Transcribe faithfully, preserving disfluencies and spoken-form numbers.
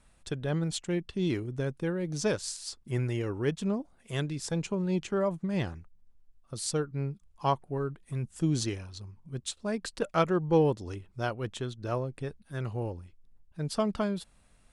to demonstrate to you that there exists in the original and essential nature of man a certain awkward enthusiasm which likes to utter boldly that which is delicate and holy, and sometimes